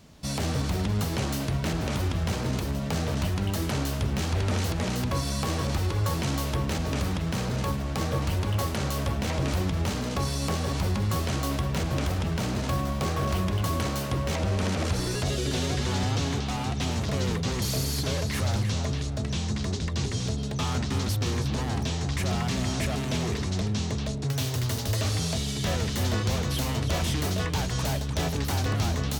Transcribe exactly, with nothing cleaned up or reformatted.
I'd crack, crack, crack, crack.